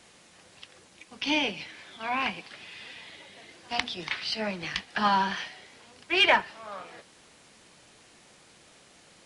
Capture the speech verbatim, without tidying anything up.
Okay, all right. Thank you for sharing that. Uh, Rita.